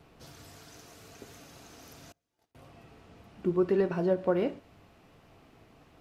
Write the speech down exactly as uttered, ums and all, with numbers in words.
ডুবো তেলে ভাজার পরে